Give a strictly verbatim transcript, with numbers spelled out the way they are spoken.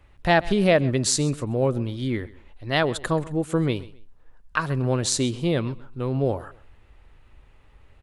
Pap, he hadn't been seen for more than a year, and that was comfortable for me. I didn't want to see him no more.